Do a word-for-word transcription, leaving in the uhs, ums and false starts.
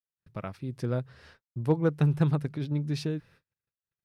parafii i tyle. W ogóle ten temat jakoś nigdy się